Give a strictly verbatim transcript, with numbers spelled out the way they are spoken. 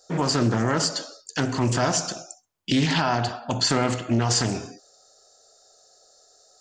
was embarrassed and confessed he had observed nothing.